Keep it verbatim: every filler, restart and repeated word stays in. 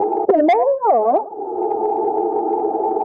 ตื่นได้เหรอ